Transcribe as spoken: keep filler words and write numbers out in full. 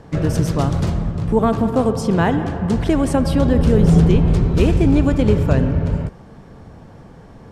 de ce soir. Pour un confort optimal, bouclez vos ceintures de curiosité et éteignez vos téléphones.